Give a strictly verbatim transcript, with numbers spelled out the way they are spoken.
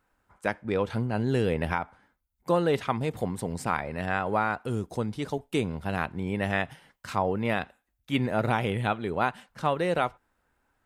แจ็คเวลทั้งนั้นเลยนะครับก็เลยทำให้ผมสงสัยนะฮะว่าเออคนที่เขาเก่งขนาดนี้นะฮะเขาเนี่ยกินอะไรนะครับหรือว่าเขาได้รับ